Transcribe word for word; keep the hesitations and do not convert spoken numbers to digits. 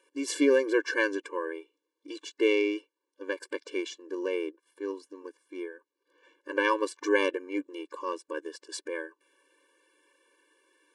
These feelings are transitory. Each day of expectation delayed fills them with fear, and I almost dread a mutiny caused by this despair.